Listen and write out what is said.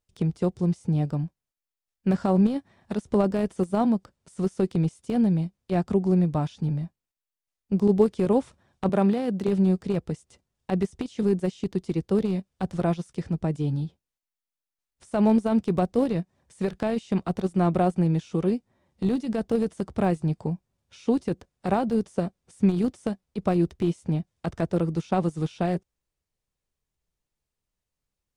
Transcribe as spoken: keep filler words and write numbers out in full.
таким теплым снегом. На холме располагается замок с высокими стенами и округлыми башнями. Глубокий ров обрамляет древнюю крепость, обеспечивает защиту территории от вражеских нападений. В самом замке Баторе, сверкающем от разнообразной мишуры, люди готовятся к празднику, шутят, радуются, смеются и поют песни, от которых душа возвышает